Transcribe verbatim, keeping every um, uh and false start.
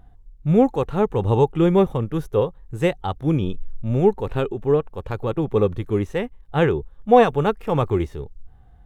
মোৰ কথাৰ প্ৰভাৱক লৈ মই সন্তুষ্ট যে আপুনি মোৰ কথাৰ ওপৰত কথা কোৱাটো উপলব্ধি কৰিছে আৰু মই আপোনাক ক্ষমা কৰিছোঁ।